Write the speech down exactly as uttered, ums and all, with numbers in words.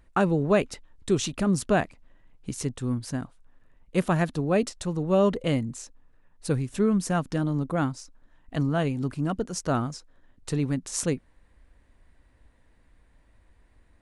"I will wait till she comes back," he said to himself, "if I have to wait till the world ends." So he threw himself down on the grass and lay looking up at the stars till he went to sleep.